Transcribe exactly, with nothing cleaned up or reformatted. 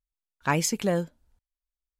Rejseglad.